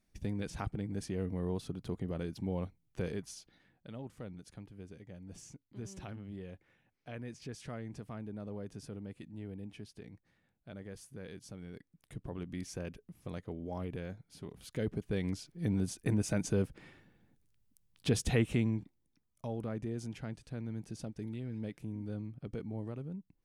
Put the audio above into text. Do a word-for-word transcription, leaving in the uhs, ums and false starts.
thing that's happening this year, and we're all sort of talking about it. It's more that it's an old friend that's come to visit again this this mm. time of year, and it's just trying to find another way to sort of make it new and interesting. And I guess that it's something that could probably be said for like a wider sort of scope of things, in this in the sense of just taking old ideas and trying to turn them into something new and making them a bit more relevant.